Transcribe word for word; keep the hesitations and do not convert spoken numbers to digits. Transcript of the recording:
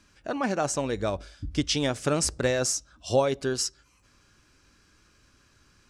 Era uma redação legal, que tinha France Press, Reuters.